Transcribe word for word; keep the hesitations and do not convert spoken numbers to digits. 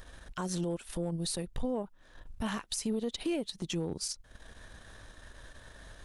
As Lord Fawn was so poor, perhaps he would adhere to the jewels.